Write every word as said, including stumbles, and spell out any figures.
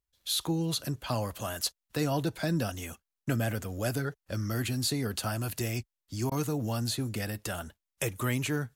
Schools and power plants, they all depend on you. No matter the weather, emergency, or time of day, you're the ones who get it done. At Grainger,